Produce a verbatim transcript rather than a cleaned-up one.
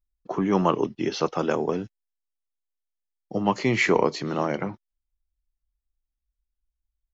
kuljum għall-quddiesa tal-ewwel u ma kienx joqgħod jimingħajrha.